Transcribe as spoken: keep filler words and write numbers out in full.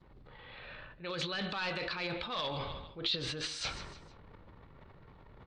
And it was led by the Kayapo, which is this